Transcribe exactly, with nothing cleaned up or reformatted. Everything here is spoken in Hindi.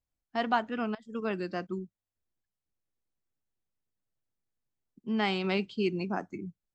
हर बात पे रोना शुरू कर देता है तू। नहीं, मैं खीर नहीं खाती।